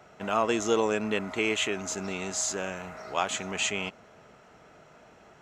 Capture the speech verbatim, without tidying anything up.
And all these little indentations in these uh, washing machines.